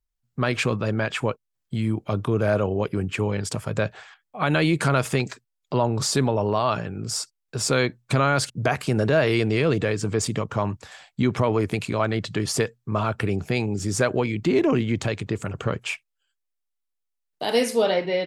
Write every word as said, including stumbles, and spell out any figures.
make sure they match what you are good at or what you enjoy and stuff like that. I know you kind of think along similar lines. So can I ask, back in the day, in the early days of Vessi dot com, you were probably thinking, oh, I need to do set marketing things. Is that what you did, or did you take a different approach? That is what I did.